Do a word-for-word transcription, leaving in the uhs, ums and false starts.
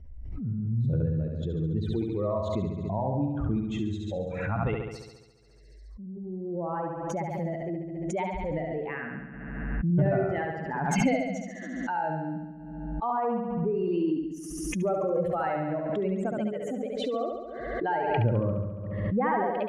So then, ladies and gentlemen, this week we're asking, are we creatures of habit? Ooh, I definitely, definitely am. No doubt about it. Um, I really struggle if I'm not doing something that's habitual. Like, yeah, like